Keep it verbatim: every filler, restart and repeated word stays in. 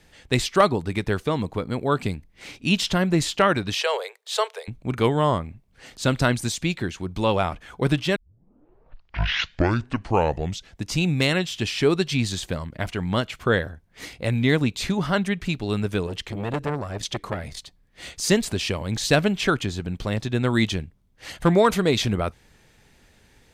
They struggled to get their film equipment working. Each time they started the showing, something would go wrong. Sometimes the speakers would blow out, or the generator. Despite the problems, the team managed to show the Jesus film after much prayer, and nearly two hundred people in the village committed their lives to Christ. Since the showing, seven churches have been planted in the region. For more information about